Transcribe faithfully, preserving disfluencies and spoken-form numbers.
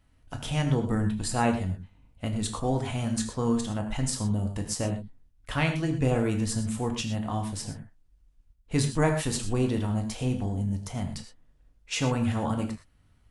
A candle burned beside him, and his cold hands closed on a pencil note that said, "Kindly bury this unfortunate officer." His breakfast waited on a table in the tent, showing how unexpected